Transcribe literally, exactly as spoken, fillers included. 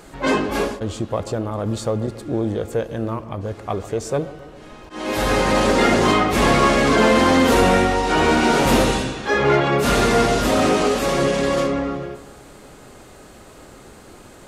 Je suis parti en Arabie Saoudite où j'ai fait un an avec Al Faisal.